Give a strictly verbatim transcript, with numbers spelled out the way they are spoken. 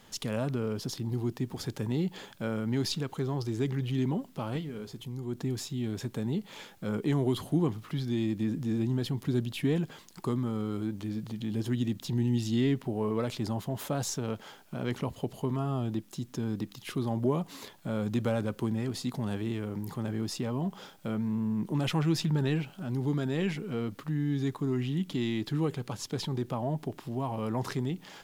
escalade, ça c'est une nouveauté pour cette année, euh, mais aussi la présence des aigles du Léman, pareil, euh, c'est une nouveauté aussi euh, cette année, euh, et on retrouve un peu plus des, des, des animations plus habituelles, comme euh, des, des, des ateliers des petits menuisiers, pour euh, voilà, que les enfants fassent euh, avec leurs propres mains euh, des, petites, euh, des petites choses en bois, euh, des balades à poney aussi qu'on avait, euh, qu'on avait aussi avant. Euh, on a changé aussi le manège, un nouveau manège, euh, plus écologique, et toujours avec la participation des parents pour pouvoir euh, l'entraîner,